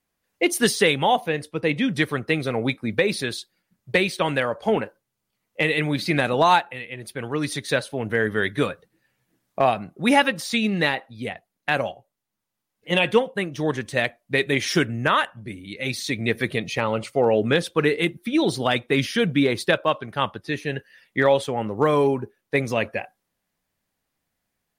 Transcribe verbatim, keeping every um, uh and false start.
It's the same offense, but they do different things on a weekly basis based on their opponent. And, and we've seen that a lot, and, and it's been really successful and very, very good. Um, we haven't seen that yet at all. And I don't think Georgia Tech, they, they should not be a significant challenge for Ole Miss, but it, it feels like they should be a step up in competition. You're also on the road, things like that.